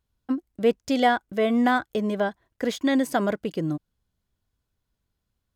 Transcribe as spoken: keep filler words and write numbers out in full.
വെറ്റില, വെണ്ണ എന്നിവ കൃഷ്ണനു സമർപ്പിക്കുന്നു.